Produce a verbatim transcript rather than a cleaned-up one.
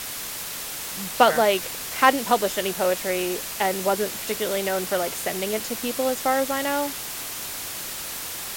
but, sure. like, hadn't published any poetry and wasn't particularly known for, like, sending it to people as far as I know.